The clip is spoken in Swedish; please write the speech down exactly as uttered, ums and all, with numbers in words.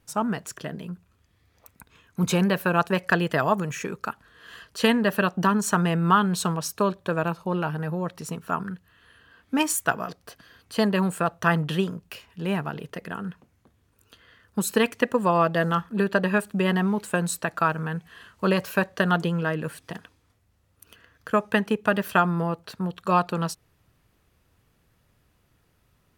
sammetsklänning. Hon kände för att väcka lite avundsjuka. Kände för att dansa med en man som var stolt över att hålla henne hårt i sin famn. Mest av allt kände hon för att ta en drink, leva lite grann. Hon sträckte på vaderna, lutade höftbenen mot fönsterkarmen och lät fötterna dingla i luften. Kroppen tippade framåt mot gatornas